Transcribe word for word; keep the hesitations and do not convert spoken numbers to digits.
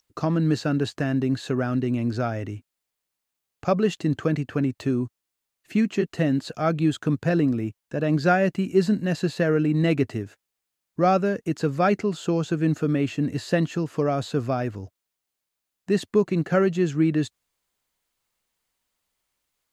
Common Misunderstandings Surrounding Anxiety. Published in twenty twenty-two, Future Tense argues compellingly that anxiety isn't necessarily negative. Rather, it's a vital source of information essential for our survival. This book encourages readers